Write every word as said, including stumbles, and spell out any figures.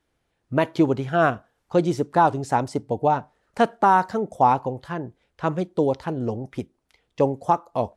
มัทธิวบทที่ห้าข้อยี่สิบเก้าถึงสามสิบบอกว่าถ้าตาข้างขวาของท่านทำให้ตัวท่านหลงผิดจงควักออก